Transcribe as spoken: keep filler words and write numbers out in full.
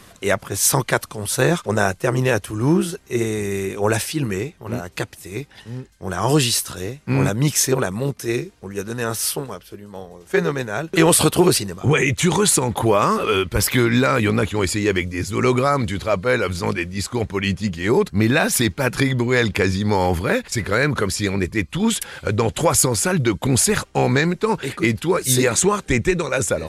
Et après cent quatre concerts, on a terminé à Toulouse et on l'a filmé, on l'a mmh. capté, mmh. on l'a enregistré, mmh. on l'a mixé, on l'a monté, on lui a donné un son absolument phénoménal et on se retrouve au cinéma. Ouais, et tu ressens quoi euh, Parce que là, il y en a qui ont essayé avec des hologrammes, tu te rappelles, en faisant des discours politiques et autres, mais là, c'est Patrick Bruel quasiment en vrai. C'est quand même comme si on était tous dans trois cents salles de concert en même temps. Écoute, et toi, hier soir, t'étais dans la salle.